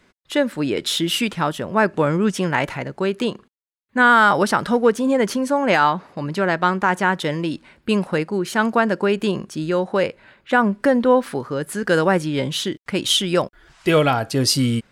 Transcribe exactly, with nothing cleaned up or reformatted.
政府也持续调整外国人入境来台的规定。那我想透过今天的轻松聊，我们就来帮大家整理并回顾相关的规定及优惠，让更多符合资格的外籍人士可以适用。对啦，就是